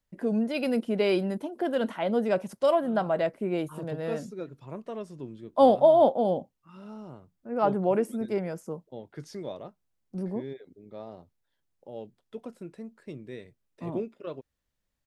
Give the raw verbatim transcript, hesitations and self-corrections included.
그 움직이는 길에 있는 탱크들은 다 에너지가 계속 떨어진단 말이야. 그게 아, 있으면은. 독가스가 그 바람 따라서도 어, 어, 움직였구나. 어, 어. 아, 이거 아주 어, 머리 쓰는 그러면은 게임이었어. 어, 그 친구 알아? 누구? 그 뭔가 어 똑같은 탱크인데 어. 대공포라고